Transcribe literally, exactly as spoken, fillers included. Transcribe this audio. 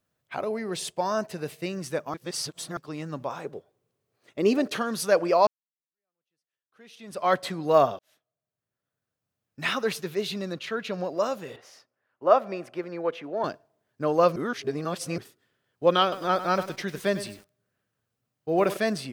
How do we respond to the things that aren't specifically in the Bible? And even terms that we all Christians are to love. Now there's division in the church on what love is. Love means giving you what you want. No love. Well, not, not, not if the truth offends you. Well, what offends you?